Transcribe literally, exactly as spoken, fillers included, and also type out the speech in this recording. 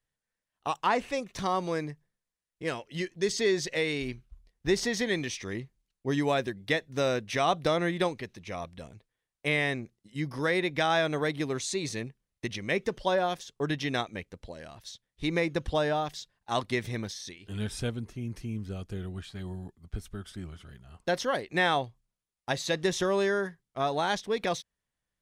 Uh, I think Tomlin, you know, you this is a this is an industry where you either get the job done or you don't get the job done. And you grade a guy on the regular season. Did you make the playoffs or did you not make the playoffs? He made the playoffs. I'll give him a C. And there's seventeen teams out there that wish they were the Pittsburgh Steelers right now. That's right. Now, I said this earlier uh, last week. I'll